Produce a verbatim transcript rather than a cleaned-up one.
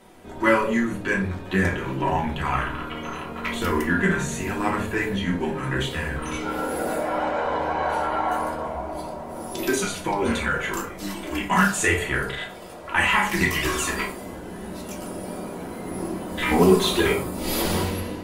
Well, you've been dead a long time, so you're gonna see a lot of things you won't understand. This is Fallen territory. We aren't safe here. I have to get you to the city. Hold still.